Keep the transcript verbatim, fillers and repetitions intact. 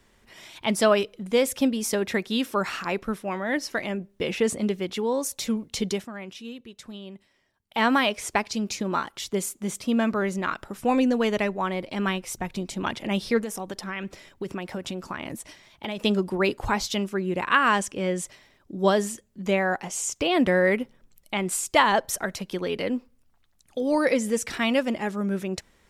And so I, this can be so tricky for high performers, for ambitious individuals to to differentiate between, am I expecting too much? This this team member is not performing the way that I wanted. Am I expecting too much? And I hear this all the time with my coaching clients. And I think a great question for you to ask is, was there a standard and steps articulated? Or is this kind of an ever-moving t-